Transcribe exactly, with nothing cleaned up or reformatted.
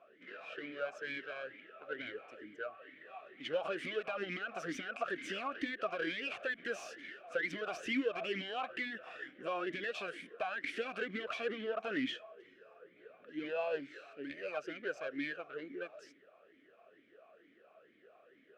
sehr, sehr überwältigend. Ja. Ist auch viel in dem Moment, dass es endlich ein Ziel tut oder erreicht das, sag ich mal, das Ziel oder die Marke, die in den letzten Tagen viel darüber geschrieben worden ist. Ja, ich, also ich, das hat mich verhindert.